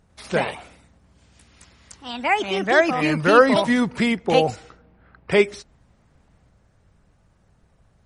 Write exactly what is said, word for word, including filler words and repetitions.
stay. And very few and very people, few and very people few people take, take